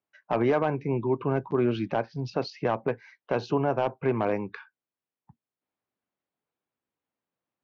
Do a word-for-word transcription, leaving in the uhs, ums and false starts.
Havia mantingut una curiositat insaciable des d'una edat primerenca.